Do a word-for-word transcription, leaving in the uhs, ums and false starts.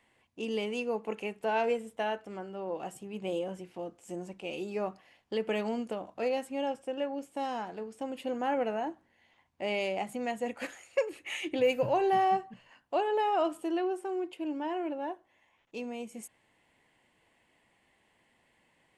Y le digo, porque todavía se estaba tomando así videos y fotos y no sé qué. Y yo le pregunto, oiga señora, ¿a usted le gusta, le gusta mucho el mar, verdad? Eh, así me acerco y le digo, hola, hola, ¿a usted le gusta mucho el mar, verdad? Y me dice,